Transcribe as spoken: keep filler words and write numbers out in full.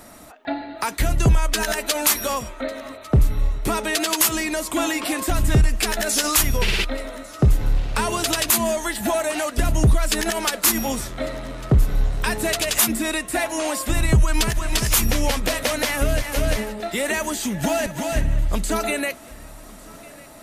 I come through my block like a Rico. Poppin' the willy, no squilly. Can talk to the cop, that's illegal. I was like more rich porter, no double crossing on my peoples. I take an M to the table and split it with my, with my equal. I'm back on that hood, hood. Yeah, that what you would, would. I'm talking that.